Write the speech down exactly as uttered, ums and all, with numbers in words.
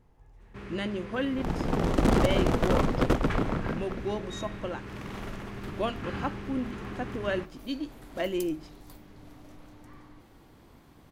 nani hollit ley goto moggoɓe sokla gonɗo hakkunde tatuwalji ɗiɗi ɓaleeji